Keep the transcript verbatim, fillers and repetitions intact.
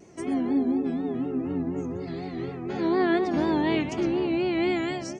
and my tears